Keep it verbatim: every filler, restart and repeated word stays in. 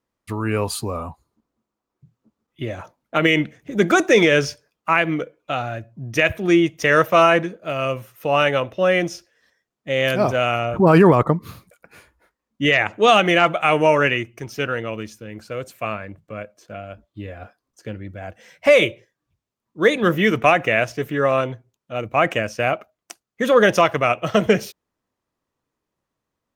real slow. Yeah. I mean, the good thing is I'm uh, deathly terrified of flying on planes. And, oh. uh, well, you're welcome. Yeah. Well, I mean, I'm, I'm already considering all these things, so it's fine. But uh, yeah, it's going to be bad. Hey, rate and review the podcast if you're on uh, the podcast app. Here's what we're going to talk about on this